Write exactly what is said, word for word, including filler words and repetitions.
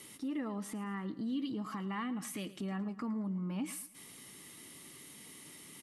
quiero, o sea, ir y ojalá, no sé, quedarme como un mes